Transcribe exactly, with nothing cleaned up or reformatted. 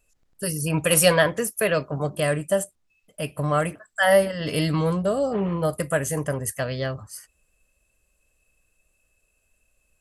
Pues impresionantes, pero como que ahorita, eh, como ahorita está el, el mundo, no te parecen tan descabellados.